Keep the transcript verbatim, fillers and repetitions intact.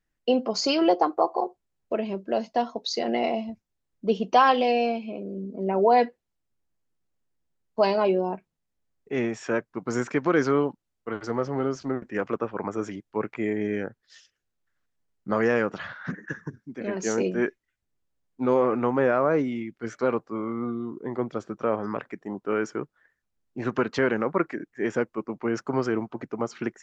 imposible tampoco. Por ejemplo, estas opciones digitales en, en la web pueden ayudar. Exacto, pues es que por eso, por eso más o menos me metí a plataformas así, porque no había de otra. Ah, sí. Definitivamente no, no me daba y pues claro, tú encontraste trabajo en marketing y todo eso. Y súper chévere, ¿no? Porque, exacto, tú puedes como ser un poquito más flexible